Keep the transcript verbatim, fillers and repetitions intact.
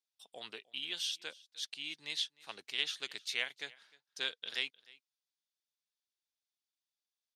om de eerste skiednis fan de kristlike tsjerke te rekonstrueren.